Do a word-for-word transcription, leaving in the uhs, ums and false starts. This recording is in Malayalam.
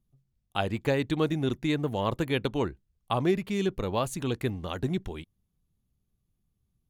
അരി കയറ്റുമതി നിർത്തിയെന്ന വാർത്ത കേട്ടപ്പോൾ അമേരിക്കയിലെ പ്രവാസികളൊക്കെ നടുങ്ങിപ്പോയി.